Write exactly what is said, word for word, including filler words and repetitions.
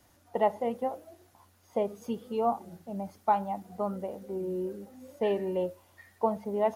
Tras ello se exilió en España, donde se le concedió la